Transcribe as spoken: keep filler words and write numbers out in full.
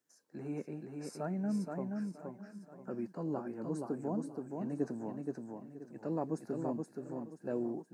اللي هي ايه ساين فانكشن، فبيطلع يا بوزيتيف واحد يا نيجاتيف واحد، يطلع بوزيتيف واحد لو